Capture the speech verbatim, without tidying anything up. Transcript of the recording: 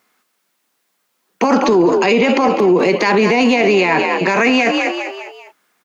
Portu, aireportu eta bidaiariak garraiatzen dituzten autobusak ere bidaiatzen dira.